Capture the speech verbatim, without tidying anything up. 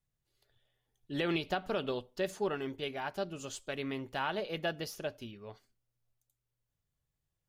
Le unità prodotte furono impiegate ad uso sperimentale ed addestrativo.